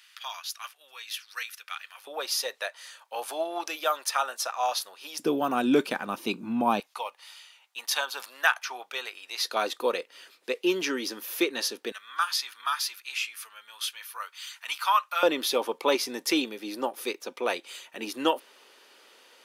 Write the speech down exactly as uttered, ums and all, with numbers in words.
past, I've always raved about him. I've always said that of all the young talents at Arsenal, he's the one I look at and I think, my God, in terms of natural ability, this guy's got it. The injuries and fitness have been a massive, massive issue from Emile Smith-Rowe. And he can't earn himself a place in the team if he's not fit to play. And he's not